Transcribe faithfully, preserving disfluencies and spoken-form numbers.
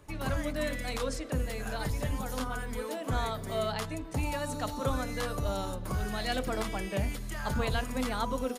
வரும்போது நான் யோசிச்சுட்டு இருந்தேன் இந்த அசிஸ்டன்ட் படம் பண்ணும்போது நான் ஐ திங்க் த்ரீ இயர்ஸ்க்கு அப்புறம் வந்து ஒரு மலையாள படம் பண்ணுறேன். அப்போ எல்லாருக்குமே ஞாபகம் இருக்கும்